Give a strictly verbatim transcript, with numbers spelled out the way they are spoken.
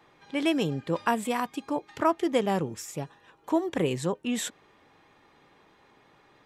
l'elemento asiatico proprio della Russia, compreso il suo